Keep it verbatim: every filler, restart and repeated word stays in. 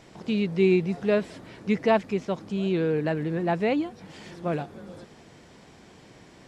Des, du, club, du C A F qui est sorti euh, la, la veille. Voilà.